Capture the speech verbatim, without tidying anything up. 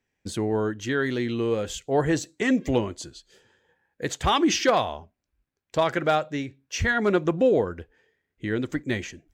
or Jerry Lee Lewis or his influences. It's Tommy Shaw talking about the chairman of the board here in the Freak Nation.